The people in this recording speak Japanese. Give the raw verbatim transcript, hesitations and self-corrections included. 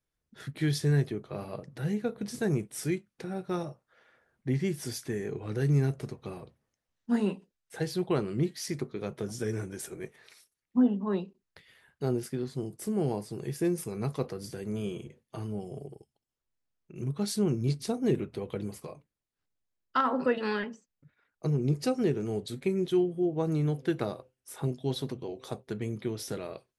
普及してないというか、大学時代にツイッターがリリースして話題になったとか、はい。最初の頃あのミクシーとかがあった時代なんですよね。はい、はい。なんですけど、その妻はその エスエヌエス がなかった時代に、あの、昔のにチャンネルってわかりますか？あ、わかります。あのにチャンネルの受験情報版に載ってた参考書とかを買って勉強したら、